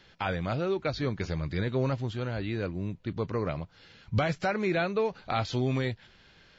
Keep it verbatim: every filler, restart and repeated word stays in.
además de educación, que se mantiene con unas funciones allí de algún tipo de programa, va a estar mirando, asume,